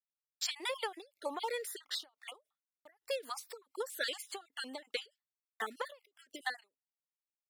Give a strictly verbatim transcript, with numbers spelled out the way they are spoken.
చెన్నైలోని Kumaran silk shop లో ప్రతి వస్తువుకు సైజ్ చార్ట్ ఉందంటే నమ్మలేకపోతున్నారు.